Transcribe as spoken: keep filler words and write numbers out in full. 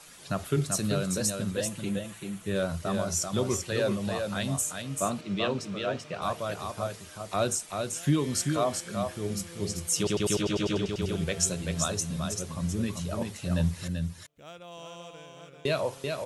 knapp fünfzehn Jahre Investment Banking, der damals Global Player Nummer eins war und im Währungsbereich gearbeitet hat, als, als Führungskraft in Führungsposition, Wechsel, die meisten in unserer Community auch kennen. Der auch, der auch